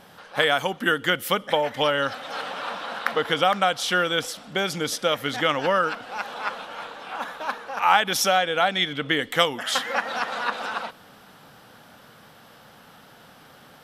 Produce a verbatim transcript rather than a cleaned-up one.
Hey, I hope you're a good football player because I'm not sure this business stuff is going to work. I decided I needed to be a coach.